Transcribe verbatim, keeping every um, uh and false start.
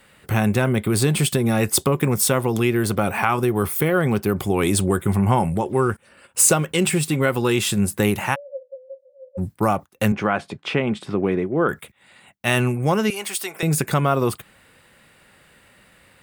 pandemic, it was interesting. I had spoken with several leaders about how they were faring with their employees working from home. What were some interesting revelations they'd had abrupt and drastic change to the way they work. And one of the interesting things to come out of those